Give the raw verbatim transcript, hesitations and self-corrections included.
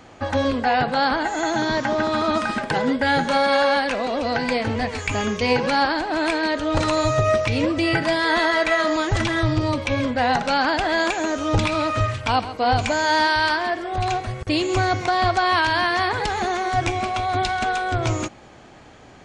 குந்தவாரோ கந்தவாரோ என்ன தந்தேவாரோ இந்திரா ரமணமு குந்தவாரோ அப்பவாரோ திம்மப்பவாரோ